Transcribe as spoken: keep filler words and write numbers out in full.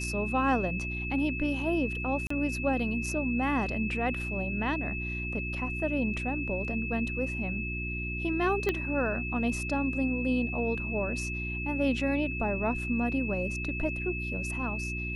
so violent, and he behaved all through his wedding in so mad and dreadful a manner that Catherine trembled and went with him. He mounted her on a stumbling lean old horse, and they journeyed by rough muddy ways to Petruchio's house,